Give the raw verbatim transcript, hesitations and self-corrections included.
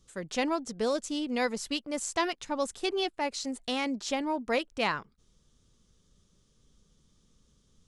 for general debility, nervous weakness, stomach troubles, kidney infections, and general breakdown.